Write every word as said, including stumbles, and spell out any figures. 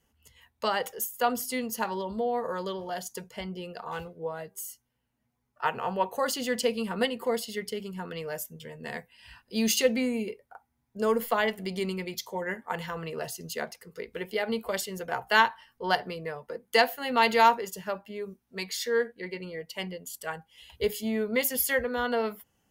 But some students have a little more or a little less depending on what I don't know, on what courses you're taking, how many courses you're taking, how many lessons are in there. You should be notified at the beginning of each quarter on how many lessons you have to complete. But if you have any questions about that, let me know. But definitely my job is to help you make sure you're getting your attendance done. If you miss a certain amount of